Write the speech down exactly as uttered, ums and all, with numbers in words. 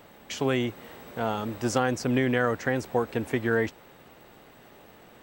Actually um, designed some new narrow transport configurations.